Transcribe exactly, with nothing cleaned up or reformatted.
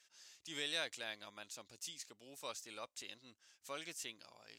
De vælgererklæringer, man som parti skal bruge for at stille op til enten Folketing og